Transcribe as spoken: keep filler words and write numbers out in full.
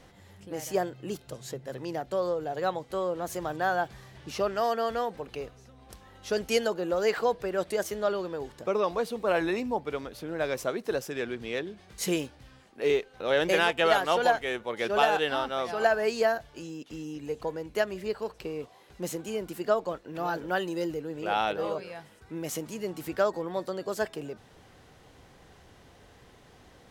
Claro. Decían, listo, se termina todo, largamos todo, no hace más nada. Y yo, no, no, no, porque yo entiendo que lo dejo, pero estoy haciendo algo que me gusta. Perdón, voy a hacer un paralelismo, pero me, se me viene a la cabeza. ¿Viste la serie de Luis Miguel? Sí. Eh, obviamente eh, nada que ver, mirá, ¿no? La, porque porque el padre la, no, no... Yo la veía y, y le comenté a mis viejos que me sentí identificado con, no al, no al nivel de Luis Miguel, claro. Pero digo, me sentí identificado con un montón de cosas que le